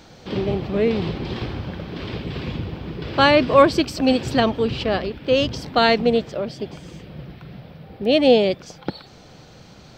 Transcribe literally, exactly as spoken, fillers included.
Inland World. five or six minutes lang po siya. It takes five minutes or six minutes.